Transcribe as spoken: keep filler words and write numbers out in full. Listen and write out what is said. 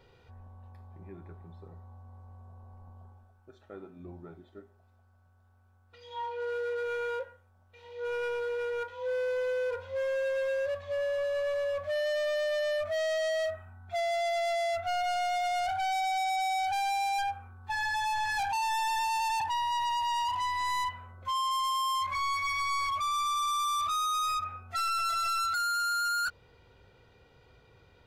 You can hear the difference there. Let's try the low register.